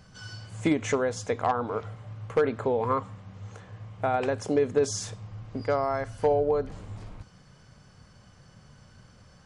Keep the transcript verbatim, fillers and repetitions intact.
futuristic armor. Pretty cool, huh? Uh, let's move this guy forward.